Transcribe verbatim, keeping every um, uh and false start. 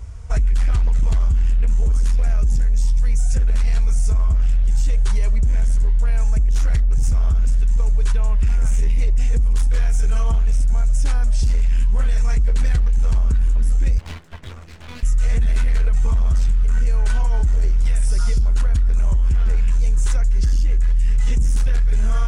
like a comma bomb. Them boys twelve, turn the streets to the Amazon. Your chick, yeah, we pass her around like a track baton. It's to throw it on, it's a hit if I'm spazzing on. It's my time, shit, running like a marathon. I'm spitting and I hear the bomb. In Hill Hallway, yes, I get my reppin' on. Baby ain't sucking shit, get to stepping, huh?